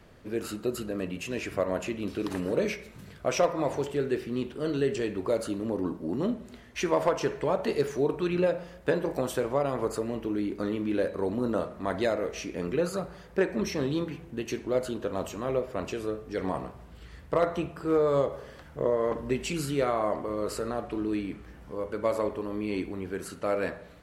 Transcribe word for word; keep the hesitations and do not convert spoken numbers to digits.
Universității de Medicină și Farmacie din Târgu Mureș, așa cum a fost el definit în Legea Educației numărul unu, și va face toate eforturile pentru conservarea învățământului în limbile română, maghiară și engleză, precum și în limbi de circulație internațională, franceză, germană. Practic, decizia Senatului pe baza autonomiei universitare